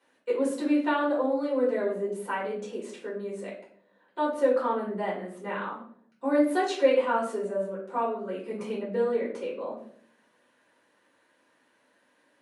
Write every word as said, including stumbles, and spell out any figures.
It was to be found only where there was a decided taste for music, not so common then as now, or in such great houses as would probably contain a billiard table.